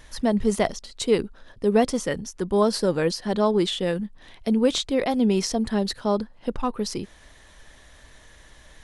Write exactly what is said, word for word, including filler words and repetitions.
Men possessed, too, the reticence the Borlsovers had always shown, and which their enemies sometimes called hypocrisy.